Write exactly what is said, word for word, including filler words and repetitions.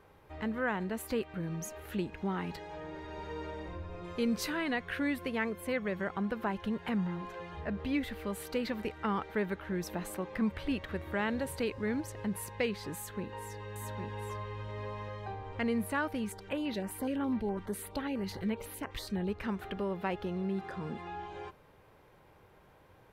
and veranda staterooms fleet-wide. In China, cruise the Yangtze River on the Viking Emerald, a beautiful state-of-the-art river cruise vessel complete with veranda staterooms and spacious suites. suites. And in Southeast Asia, sail on board the stylish and exceptionally comfortable Viking Mekong.